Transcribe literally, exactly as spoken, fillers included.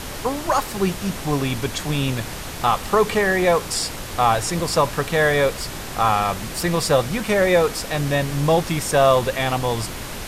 roughly equally between uh, prokaryotes, uh, single-celled prokaryotes, um, single-celled eukaryotes, and then multi-celled animals